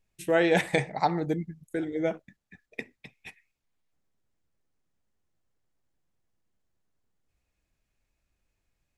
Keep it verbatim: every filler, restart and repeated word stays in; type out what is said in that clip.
شويه محمد هنيدي في الفيلم ده.